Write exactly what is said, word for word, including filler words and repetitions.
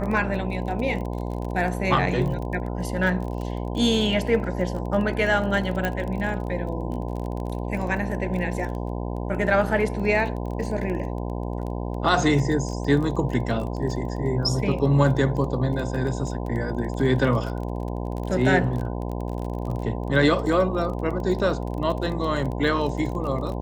formar de lo mío también, para hacer ah, ahí okay. una obra profesional. Y estoy en proceso. Aún me queda un año para terminar, pero tengo ganas de terminar ya. Porque trabajar y estudiar es horrible. Ah, sí, sí es, sí es muy complicado. Sí, sí, sí. Me sí. tocó un buen tiempo también de hacer esas actividades de estudiar y trabajar. Total. Sí, mira. Okay. Mira, yo, yo realmente ahorita no tengo empleo fijo, la verdad.